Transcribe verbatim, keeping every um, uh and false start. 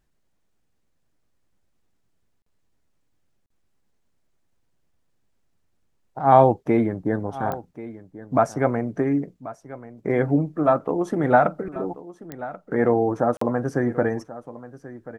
Ah, ok, entiendo. O sea, básicamente es un plato similar, pero, pero, o sea, solamente se diferencia.